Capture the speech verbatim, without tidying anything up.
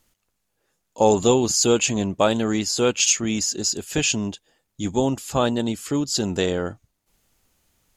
Although searching in binary search trees is efficient, you won't find any fruits in there.